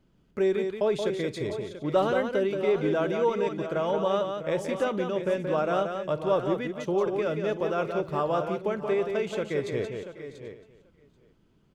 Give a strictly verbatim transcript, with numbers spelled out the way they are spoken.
પ્રેરિત હોઈ શકે છે. ઉદાહરણ તરીકે, બિલાડીઓ અને કૂતરાઓમાં એસિટામિનોફેન દ્વારા અથવા વિવિધ છોડ કે અન્ય પદાર્થો ખાવાથી પણ તે થઈ શકે છે.